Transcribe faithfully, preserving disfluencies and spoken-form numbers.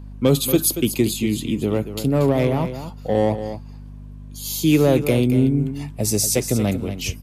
Most of its speakers use either a Kino-Raya or Hiligaynon as a second language.